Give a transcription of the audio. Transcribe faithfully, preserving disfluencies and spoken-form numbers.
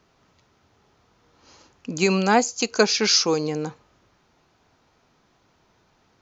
гимнастика шишонина